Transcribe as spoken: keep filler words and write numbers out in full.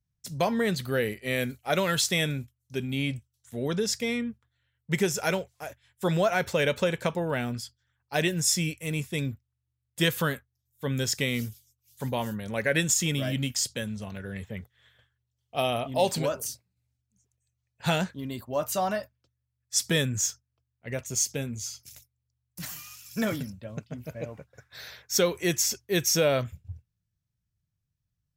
Bomberman's great, and I don't understand the need for this game because I don't. I, from what I played, I played a couple of rounds. I didn't see anything different from this game from Bomberman. Like I didn't see any right. unique spins on it or anything. Uh, unique ultimate, what's? Huh? Unique what's on it? Spins. I got the spins. No, you don't. You failed. So it's it's uh.